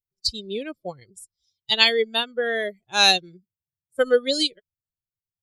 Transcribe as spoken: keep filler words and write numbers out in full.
team uniforms. And I remember um, from a really